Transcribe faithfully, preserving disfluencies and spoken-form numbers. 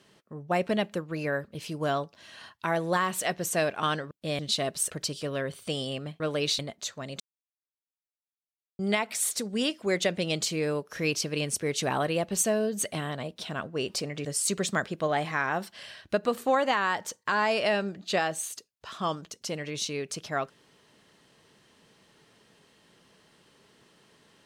wiping up the rear, if you will. Our last episode on relationships, particular theme, Relation twenty twenty. Next week, we're jumping into creativity and spirituality episodes, and I cannot wait to introduce the super smart people I have. But before that, I am just pumped to introduce you to Carol.